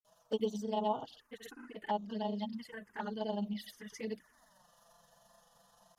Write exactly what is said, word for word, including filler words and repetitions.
Des de llavors és propietat de l'Agència Estatal de l'Administració de Tributaris.